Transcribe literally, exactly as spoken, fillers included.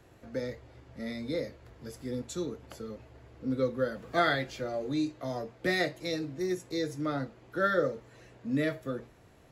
back, and yeah, let's get into it. So let me go grab her. All right, y'all, we are back, and this is my girl, Nefer